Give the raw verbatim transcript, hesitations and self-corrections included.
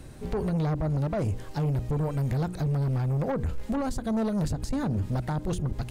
Po ng laban mga bay ay napuno ng galak ang mga manunood mula sa kanilang nasaksihan matapos magpakita